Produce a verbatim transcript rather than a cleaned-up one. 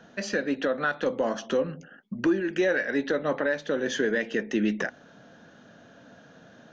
Dopo essere ritornato a Boston, Bulger ritornò presto alle sue vecchie attività.